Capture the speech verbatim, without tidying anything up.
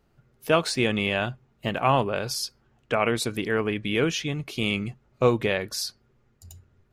Thelxionoea and Aulis, daughters of the early Boeotian king Ogyges.